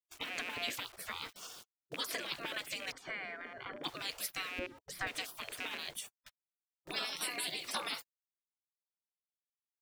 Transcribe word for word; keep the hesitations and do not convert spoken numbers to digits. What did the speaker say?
and the manufacturer. What's it like managing the two, and, and what makes them so different to manage? Well, in the e-commerce